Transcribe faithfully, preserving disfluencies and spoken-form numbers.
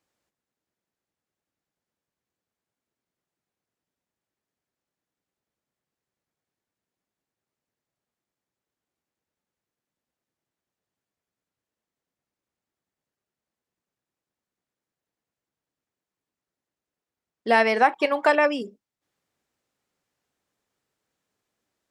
La verdad es que nunca la vi.